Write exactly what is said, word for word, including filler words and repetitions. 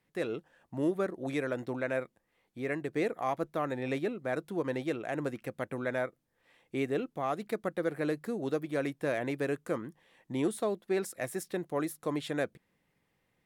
இதில் மூவர் உயிரிழந்துள்ளனர். இரண்டு பேர் ஆபத்தான நிலையில் மருத்துவமனையில் அனுமதிக்கப்பட்டுள்ளனர். இதில் பாதிக்கப்பட்டவர்களுக்கு உதவி அளித்த அனைவருக்கும் new south Wales assistant police commissioner